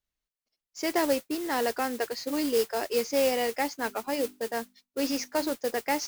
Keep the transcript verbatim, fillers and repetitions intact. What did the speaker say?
Seda võib pinnale kanda kas rulliga ja seejärel käsnaga hajutada või siis kasutada käsna